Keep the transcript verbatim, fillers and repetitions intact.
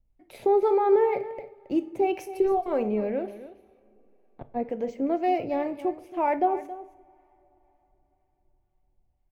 Son zamanlar It Takes Two oynuyoruz arkadaşımla ve yani çok sardı.